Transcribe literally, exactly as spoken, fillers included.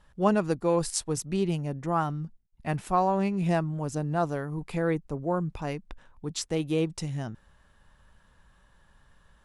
One of the ghosts was beating a drum, and following him was another who carried the worm pipe, which they gave to him.